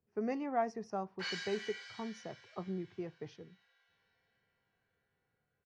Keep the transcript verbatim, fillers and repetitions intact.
Familiarize yourself with the basic concept of nuclear fission.